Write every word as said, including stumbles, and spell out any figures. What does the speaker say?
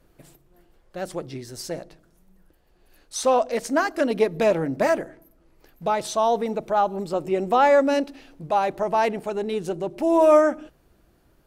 That's what Jesus said. So it's not going to get better and better by solving the problems of the environment, by providing for the needs of the poor.